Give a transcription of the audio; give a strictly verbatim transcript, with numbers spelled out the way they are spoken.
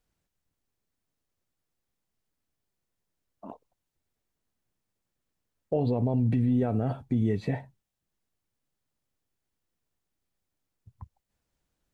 O zaman bir Viyana bir gece.